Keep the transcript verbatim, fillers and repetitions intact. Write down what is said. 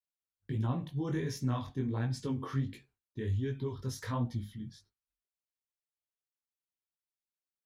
Benannt wurde es nach dem Limestone Creek, der hier durch das County fließt.